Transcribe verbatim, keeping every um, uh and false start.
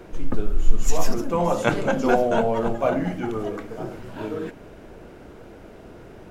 Ce soir, le temps à ceux qui ne l'ont pas lu de, de